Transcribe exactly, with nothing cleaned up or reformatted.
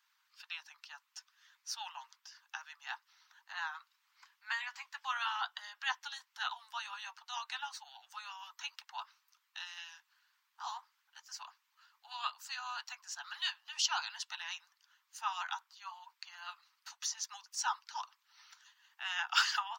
För det tänker jag att så långt är vi med. Men jag tänkte bara berätta lite om vad jag gör på dagarna och så, och vad jag tänker på. Ja, lite så. Och för jag tänkte så här, men nu, nu kör jag, nu spelar jag in. För att jag tog precis mot ett samtal. Ja,